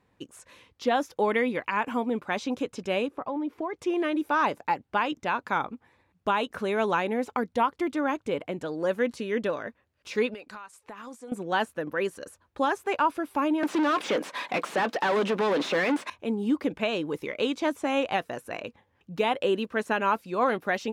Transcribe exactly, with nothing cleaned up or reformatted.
Just order your at-home impression kit today for only fourteen ninety-five at Byte dot com. Byte Clear aligners are doctor-directed and delivered to your door. Treatment costs thousands less than braces. Plus, they offer financing options, accept eligible insurance, and you can pay with your H S A F S A. Get eighty percent off your impression